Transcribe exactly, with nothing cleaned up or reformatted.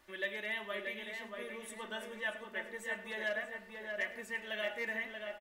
लगे रहे। वाईटी के लिए रोज सुबह दस बजे आपको प्रैक्टिस सेट दिया जा रहा है, प्रैक्टिस सेट लगाते रहे।